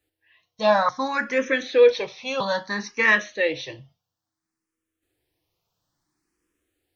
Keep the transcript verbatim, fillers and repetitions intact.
There are four different sorts of fuel at this gas station.